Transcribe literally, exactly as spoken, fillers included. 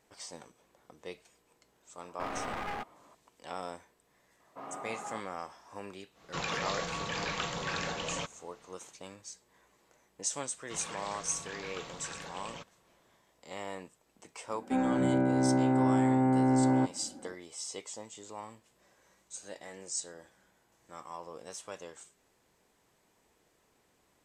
a big fun box. Uh, it's made from a Home Depot or forklift things. This one's pretty small. It's thirty-eight inches long, and the coping on it is angle iron that is only thirty-six inches long. So the ends are not all the way. That's why they're